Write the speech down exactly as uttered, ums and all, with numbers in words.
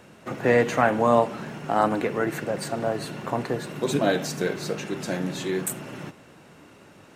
Prepare, train well, um, and get ready for that Sunday's contest. What's made it such a good team this year?